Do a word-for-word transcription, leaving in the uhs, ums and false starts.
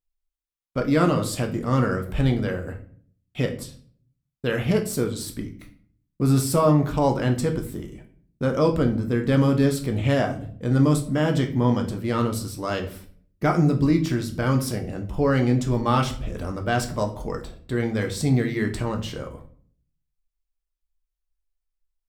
But Janos had the honor of penning their hit. Their hit, so to speak, was a song called Antipathy that opened their demo disc and had, in the most magic moment of Janos' life, gotten the bleachers bouncing and pouring into a mosh pit on the basketball court during their senior year talent show.